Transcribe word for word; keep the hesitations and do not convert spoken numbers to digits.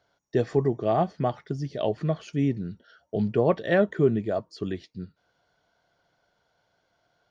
Der Fotograf machte sich auf nach Schweden, um dort Erlkönige abzulichten.